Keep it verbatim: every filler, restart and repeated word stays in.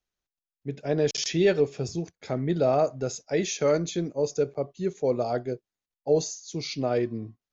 Mit einer Schere versucht Camilla, das Eichhörnchen aus der Papiervorlage auszuschneiden.